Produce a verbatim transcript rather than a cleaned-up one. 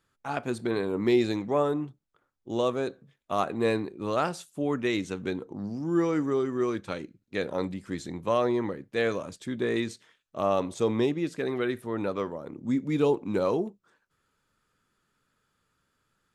App has been an amazing run. Love it. Uh, and then the last four days have been really, really, really tight. Again, on decreasing volume right there, the last two days. Um, so maybe it's getting ready for another run. We we don't know.